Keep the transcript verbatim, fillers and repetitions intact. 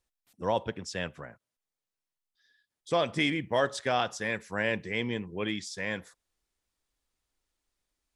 They're all picking San Fran. So on T V, Bart Scott, San Fran, Damian Woody, San Fran.